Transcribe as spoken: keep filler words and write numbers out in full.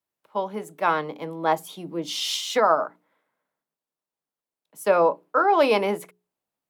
pull his gun unless he was sure. So early in his